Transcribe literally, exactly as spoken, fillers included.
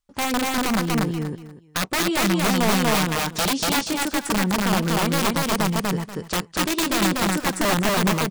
対応でも言う。アポリオンの概念はギリシャ哲学の中を見られるだけでなく、ジャック・デリダの哲学の中でも